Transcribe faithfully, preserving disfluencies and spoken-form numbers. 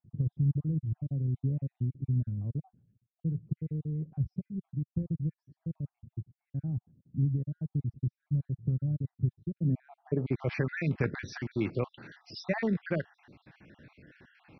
simboleggiare ieri in aula, perché a seguito di perversioni che ha ideato il sistema elettorale in questione, ha pervicacemente perseguito, sempre